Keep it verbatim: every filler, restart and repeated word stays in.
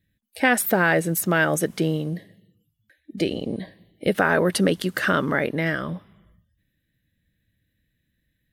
Cass sighs and smiles at Dean. Dean, if I were to make you come right now,